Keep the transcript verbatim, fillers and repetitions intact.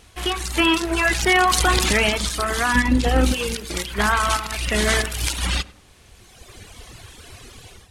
Can't spin your silken thread, for I'm the weaver's daughter.